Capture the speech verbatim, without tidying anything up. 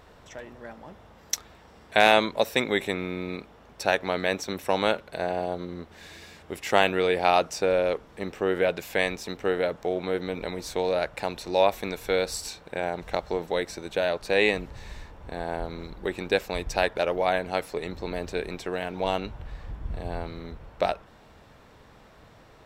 straight into round one? Um, I think we can take momentum from it. Um, we've trained really hard to improve our defence, improve our ball movement, and we saw that come to life in the first um, couple of weeks of the J L T, and um, we can definitely take that away and hopefully implement it into round one. Um, but